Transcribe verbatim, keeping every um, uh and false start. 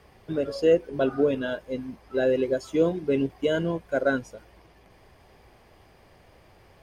Merced Balbuena en la Delegación Venustiano Carranza.